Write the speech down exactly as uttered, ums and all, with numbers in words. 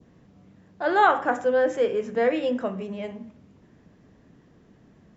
a lot of customers said it's very inconvenient